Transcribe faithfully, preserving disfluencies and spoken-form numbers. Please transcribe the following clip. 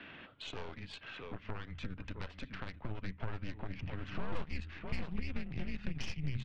So he's referring to the domestic tranquility part of the equation here as well. He's, he's leaving anything she needs